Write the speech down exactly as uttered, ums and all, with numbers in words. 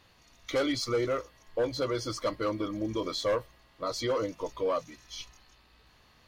Kelly Slater, once veces campeón del mundo de surf, nació en Cocoa Beach.